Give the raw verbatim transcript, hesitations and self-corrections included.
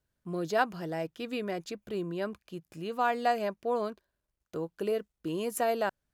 म्हज्या भलायकी विम्याची प्रीमियम कितली वाडल्या हें पळोवन तकलेर पेंच आयला.